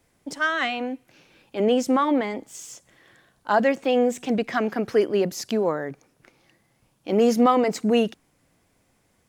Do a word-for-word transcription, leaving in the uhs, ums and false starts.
Time, in these moments, other things can become completely obscured. In these moments, we